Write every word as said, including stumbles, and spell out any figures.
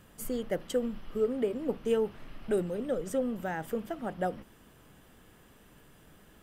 xê tập trung hướng đến mục tiêu đổi mới nội dung và phương pháp hoạt động,